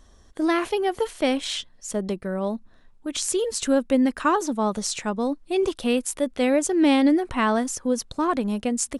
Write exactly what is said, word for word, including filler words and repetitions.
"The laughing of the fish," said the girl, "which seems to have been the cause of all this trouble, indicates that there is a man in the palace who is plotting against the